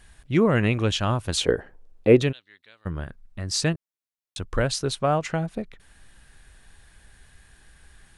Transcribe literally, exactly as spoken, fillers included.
You are an English officer, agent of your government, and sent to suppress this vile traffic?